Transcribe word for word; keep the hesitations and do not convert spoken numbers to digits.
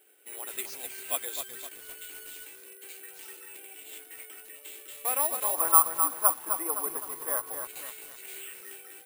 One of these little buggers. But all in all, they're not, they're not tough to deal with if you're careful.